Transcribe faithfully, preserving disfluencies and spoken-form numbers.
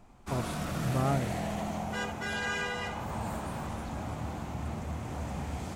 of mine.